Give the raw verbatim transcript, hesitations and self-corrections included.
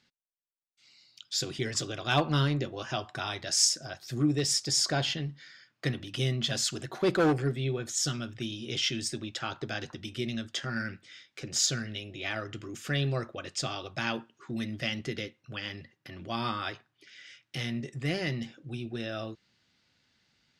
So here's a little outline that will help guide us uh, through this discussion. I'm going to begin just with a quick overview of some of the issues that we talked about at the beginning of term concerning the Arrow-Debreu framework, what it's all about, who invented it, when, and why. And then we will